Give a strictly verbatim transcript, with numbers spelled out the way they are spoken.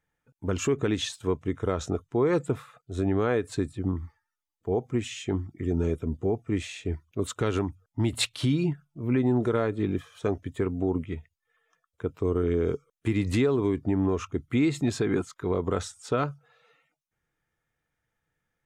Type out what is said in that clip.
большое количество прекрасных поэтов занимается этим поприщем или на этом поприще. Вот, скажем, Митьки в Ленинграде или в Санкт-Петербурге, которые переделывают немножко песни советского образца.